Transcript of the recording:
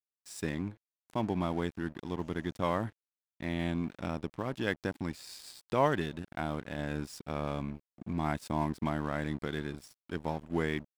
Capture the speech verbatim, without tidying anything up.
sing, fumble my way through a little bit of guitar. And uh, the project definitely started out as um, my songs, my writing, but it has evolved way